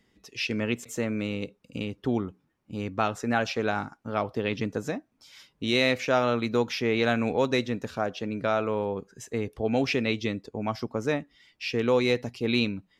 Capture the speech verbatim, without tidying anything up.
שמריץ בעצם טול בארסנל של הראוטר אייג'נט הזה. יהיה אפשר לדאוג שיהיה לנו עוד אייג'נט אחד שנקרא לו פרומושן אייג'נט או משהו כזה, שלא יהיה את הכלים